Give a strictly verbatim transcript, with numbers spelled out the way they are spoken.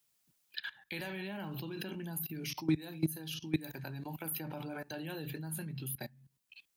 Era berean, autodeterminazio eskubideak, giza eskubideak eta demokrazia parlamentarioa defendatzen dituzte.